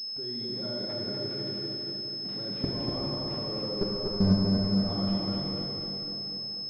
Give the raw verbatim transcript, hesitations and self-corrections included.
The uh,